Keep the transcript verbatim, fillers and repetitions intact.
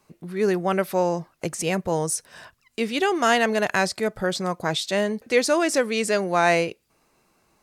really wonderful examples. If you don't mind, I'm going to ask you a personal question. There's always a reason why